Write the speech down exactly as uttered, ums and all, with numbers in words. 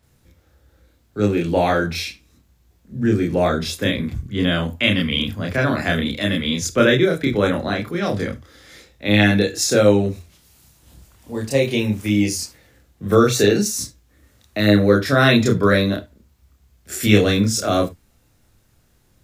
really large, really large thing, you know, enemy. Like, I don't have any enemies, but I do have people I don't like. We all do. And so we're taking these verses and we're trying to bring feelings of